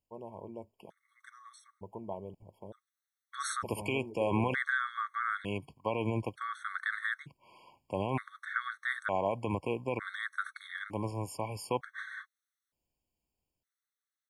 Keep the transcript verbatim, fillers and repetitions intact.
وانا هقول لك بكون بعملها، فاهم؟ التفكير التأملي يعني بتتبرر ان انت بت- تمام، على قد ما تقدر. انت مثلا صاحي الصبح